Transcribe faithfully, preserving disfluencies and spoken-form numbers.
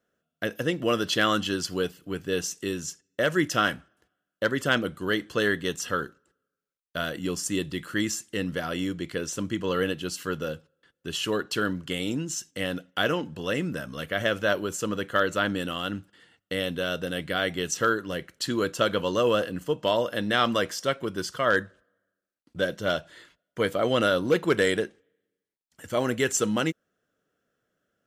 I, I think one of the challenges with, with this is every time, every time a great player gets hurt, uh, you'll see a decrease in value because some people are in it just for the, the short-term gains. And I don't blame them. Like I have that with some of the cards I'm in on. And uh, then a guy gets hurt like Tua Tagovailoa in football. And now I'm like stuck with this card that, uh, boy, if I want to liquidate it, if I want to get some money